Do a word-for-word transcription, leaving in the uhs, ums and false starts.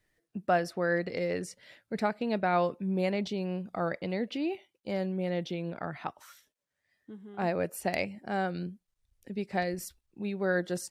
buzzword is we're talking about managing our energy and managing our health, mm-hmm. I would say, um, because we were just